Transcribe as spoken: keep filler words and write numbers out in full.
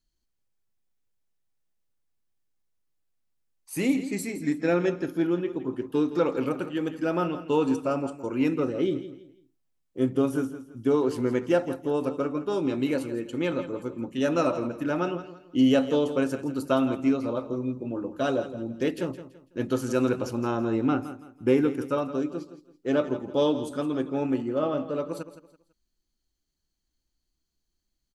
Sí, sí, sí, literalmente fui el único porque todo, claro, el rato que yo metí la mano, todos ya estábamos corriendo de ahí. Entonces, yo, si me metía, pues todos de acuerdo con todo, mi amiga se había hecho mierda, pero fue como que ya nada, pero metí la mano y ya todos para ese punto estaban metidos abajo de un como local, como un techo, entonces ya no le pasó nada a nadie más. De ahí lo que estaban toditos era preocupados buscándome cómo me llevaban, toda la cosa.